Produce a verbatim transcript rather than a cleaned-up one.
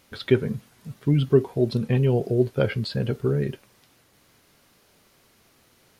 Thanksgiving, Frewsburg holds an annual Old Fashioned Santa parade.